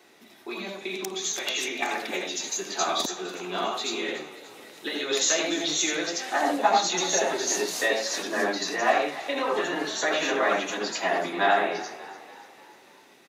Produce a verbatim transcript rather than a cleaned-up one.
We have people specially allocated to the task of looking after you. Let your estate room steward and passenger services desks know today in order that special arrangements can be made.